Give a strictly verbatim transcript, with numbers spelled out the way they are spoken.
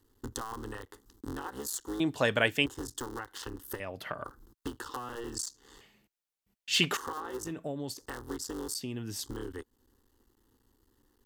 Dominic, not his screenplay, but I think his direction failed her, because she cries in almost every single scene of this movie.